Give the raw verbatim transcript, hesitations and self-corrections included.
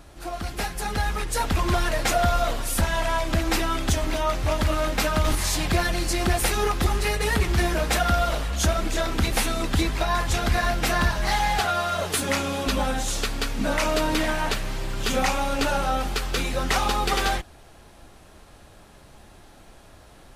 시간이 지날수록 통제는 힘들어져 점점 깊숙이 빠져간다. Too much 너야 your love 이건 over.